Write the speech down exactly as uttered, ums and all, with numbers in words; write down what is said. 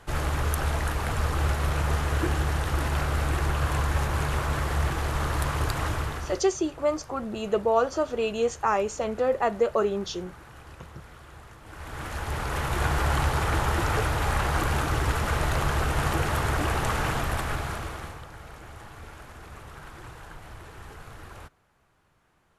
Such a sequence could be the balls of radius I centered at the origin.